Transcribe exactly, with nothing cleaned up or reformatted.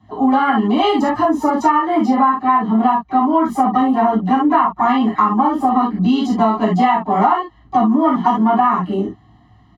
उड़ान में जखन शौचालय जेबा काल हमरा कमोड से बहि रहल गंदा पानि आ मल सभक बीच द क जाय पड़ल त मोन हदमदा गेल।